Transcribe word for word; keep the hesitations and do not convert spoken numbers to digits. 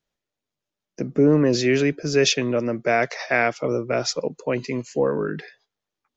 The boom is usually positioned on the back half of the vessel, pointing forward.